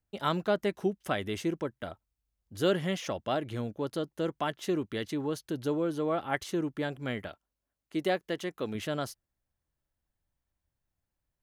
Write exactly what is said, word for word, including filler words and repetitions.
आमकां तें खूब फायदेशीर पडटा. जर हें शॉपार घेवंक वचत तर पांचशें रुपयाची वस्त जवळ जवळ आठशें रुपयांक मेळटा. कित्याक तेचें कमिशन आस